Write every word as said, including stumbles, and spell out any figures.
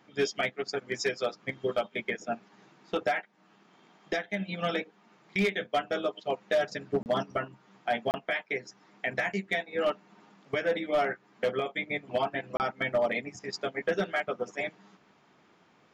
this microservices or Spring Boot application. So that that can, you know, like create a bundle of softwares into one one like one package, and that you can, you know, whether you are developing in one environment or any system, it doesn't matter. The same